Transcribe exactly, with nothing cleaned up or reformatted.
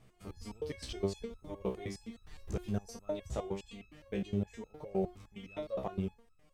złotych, z czego z środków europejskich dofinansowanie w całości będzie wynosiło około miliarda. Pani